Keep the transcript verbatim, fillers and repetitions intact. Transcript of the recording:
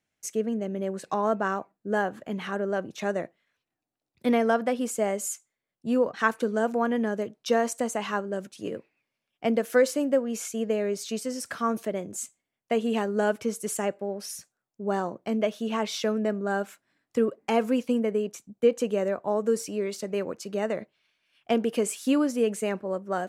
giving them, and it was all about love and how to love each other. And I love that he says, you have to love one another just as I have loved you. And the first thing that we see there is Jesus' confidence that he had loved his disciples well, and that he had shown them love through everything that they t- did together all those years that they were together. And because he was the example of love,